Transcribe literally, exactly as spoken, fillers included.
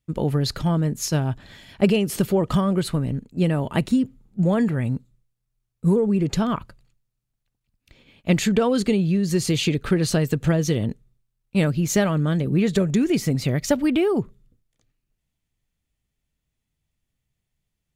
over his comments uh, against the four congresswomen. You know, I keep wondering, who are we to talk? And Trudeau is going to use this issue to criticize the president. You know, he said on Monday, we just don't do these things here, except we do.